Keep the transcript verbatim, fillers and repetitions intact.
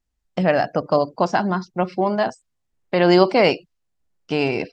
Es verdad, tocó cosas más profundas, pero digo que, que